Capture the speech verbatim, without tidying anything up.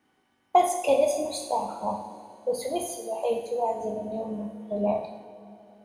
Azekka d ass n usteɛfu, d ass wis sebɛa yettwaɛezlen i Umeɣlal.